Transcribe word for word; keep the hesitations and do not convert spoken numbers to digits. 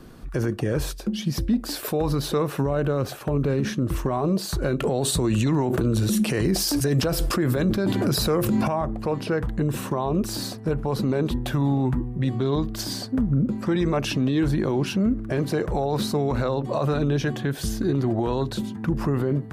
As a guest, she speaks for the Surfriders Foundation France and also Europe in this case. They just presented a surf park project in France that was meant to be built pretty much near the ocean, and they also help other initiatives in the world to prevent